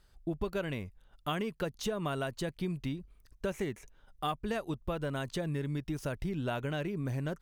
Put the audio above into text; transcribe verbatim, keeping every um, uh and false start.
उपकरणे आणि कच्च्या मालाच्या किंमती तसेच आपल्या उत्पादनाच्या निर्मितीसाठी लागणारी मेहनत